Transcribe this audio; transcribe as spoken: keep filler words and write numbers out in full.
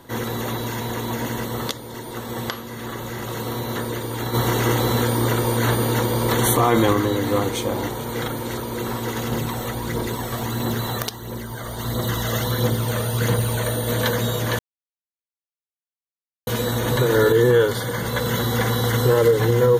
five millimeter drive shaft. There it is. That is no